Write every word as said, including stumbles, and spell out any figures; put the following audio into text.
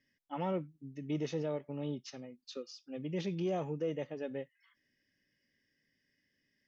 আমার বিদেশে যাওয়ার কোনো ইচ্ছা নাই, বুঝছস? মানে বিদেশে গিয়া হুদাই দেখা যাবে